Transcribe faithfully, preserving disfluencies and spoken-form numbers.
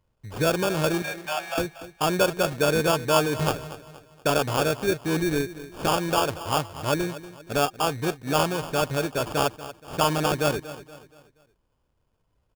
जर्मनहरू अन्तर्गत गरेर बल उठाए, तर भारतीय टोलीले शानदार हास भली र अद्भुत लामो शटहरूका साथ सामना गरे।